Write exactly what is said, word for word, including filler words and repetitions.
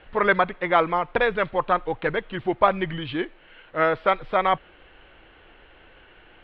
Problématique également très importante au Québec qu'il ne faut pas négliger. Euh, ça, ça n'a